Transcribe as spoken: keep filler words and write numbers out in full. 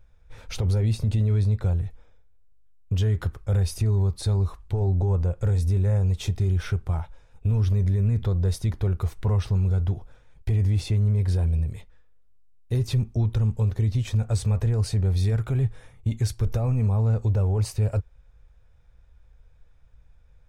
чтоб завистники не возникали. Джейкоб растил его целых полгода, разделяя на четыре шипа. Нужной длины тот достиг только в прошлом году, перед весенними экзаменами. Этим утром он критично осмотрел себя в зеркале и испытал немалое удовольствие от